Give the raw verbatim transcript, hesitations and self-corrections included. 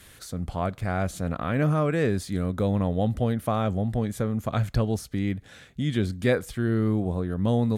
and podcasts, and I know how it is, you know, going on one point five, one point seven five double speed. You just get through while you're mowing the